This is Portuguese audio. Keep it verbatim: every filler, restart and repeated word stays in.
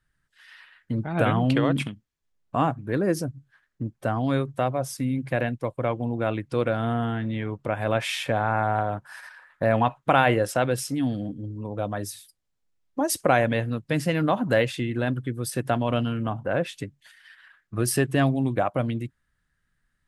Caramba, que Então, ótimo. ah, beleza. Então eu tava assim querendo procurar algum lugar litorâneo para relaxar, é uma praia, sabe assim, um, um lugar mais mais praia mesmo. Pensei no Nordeste e lembro que você tá morando no Nordeste. Você tem algum lugar para me indicar?